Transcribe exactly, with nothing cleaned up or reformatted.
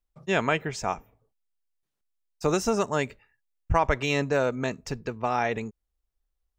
Yeah, Microsoft. So this isn't like propaganda meant to divide and